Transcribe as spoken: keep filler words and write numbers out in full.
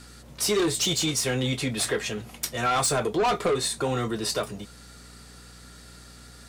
See, those cheat sheets are in the YouTube description, and I also have a blog post going over this stuff in detail.